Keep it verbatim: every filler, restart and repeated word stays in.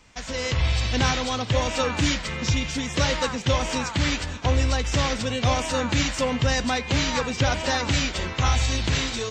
And I don't wanna fall so deep, cause she treats life like it's Dawson's Creek. Only like songs with an awesome beat, so I'm glad Mike P always drops that heat. And possibly you'll